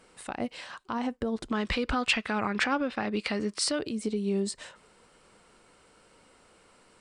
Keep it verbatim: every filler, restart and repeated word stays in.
I have built my PayPal checkout on Shopify because it's so easy to use.